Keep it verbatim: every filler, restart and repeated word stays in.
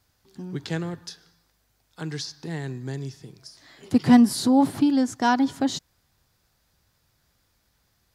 We cannot understand many things. Wir können so vieles gar nicht verstehen.